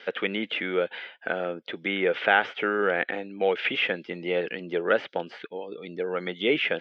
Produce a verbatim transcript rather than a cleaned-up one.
that we need to uh, uh, to be uh, faster and more efficient in the in the response or in the remediation.